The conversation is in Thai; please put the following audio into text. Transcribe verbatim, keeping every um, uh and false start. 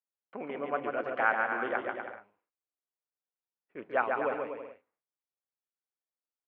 พรุ่งนี้มันวันหยุดราชการดูหรือยังถือยาวด้วย